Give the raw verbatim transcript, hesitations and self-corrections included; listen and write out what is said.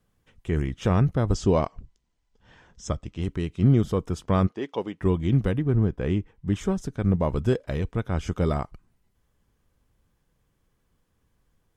කෙරිචාන් පැවසුවා. සතිකේපයකින් නිව්සෝතස් ප්‍රාන්තේ Covid රෝගීන් වැඩිවනු ඇතැයි විශ්වාස කරන බවද ඇය ප්‍රකාශ කළා.